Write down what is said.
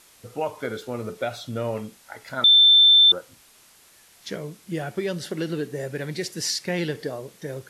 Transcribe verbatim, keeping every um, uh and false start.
the book that is one of the best known iconic written. Joe, yeah, I put you on the spot a little bit there, but I mean, just the scale of Dale, Dale